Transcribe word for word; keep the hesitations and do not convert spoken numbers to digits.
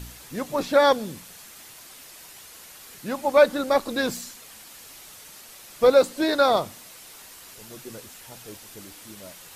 يبقوا شام، يبقوا بيت المقدس، فلسطين. Kemudian Ishak itu Palestina.